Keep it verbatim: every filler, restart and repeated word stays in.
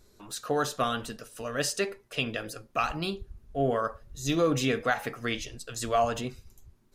correspond to the floristic kingdoms of botany or zoogeographic regions of zoology.